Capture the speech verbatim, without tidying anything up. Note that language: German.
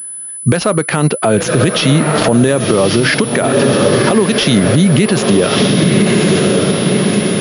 Besser bekannt als Richie von der Börse Stuttgart. Hallo Richie, wie geht es dir?